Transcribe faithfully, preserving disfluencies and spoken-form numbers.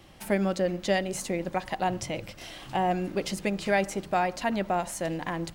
Afro-modern journeys through the Black Atlantic, um, which has been curated by Tanya Barson and